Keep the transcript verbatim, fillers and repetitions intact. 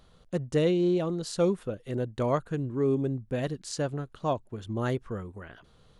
A day on the sofa in a darkened room in bed at seven o'clock was my program.